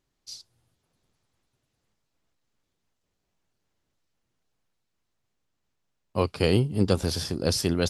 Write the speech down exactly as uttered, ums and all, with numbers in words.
Ok, entonces es, sil- es silvestre.